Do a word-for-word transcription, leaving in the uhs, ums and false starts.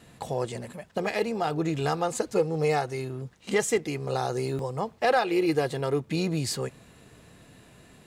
ခေါ်ခြင်းနဲ့ခင်ဗျဒါပေမဲ့အဲ့ဒီမှာအခုဒီလမ်းမဆက်သွယ်မှုမရသေးဘူးရက်စစ်တွေမလာသေးဘူးပေါ့နော်အဲ့ဒါလေးတွေဒါကျွန်တော်တို့ပြီးပြီဆို